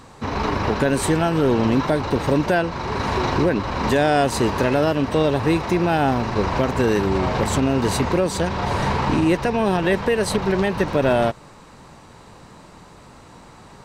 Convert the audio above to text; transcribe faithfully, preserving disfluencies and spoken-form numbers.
ocasionando un impacto frontal. Y bueno, ya se trasladaron todas las víctimas por parte del personal de Ciprosa y estamos a la espera simplemente para